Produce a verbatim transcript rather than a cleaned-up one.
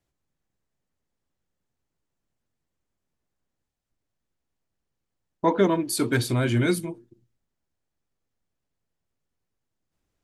Qual que é o nome do seu personagem mesmo?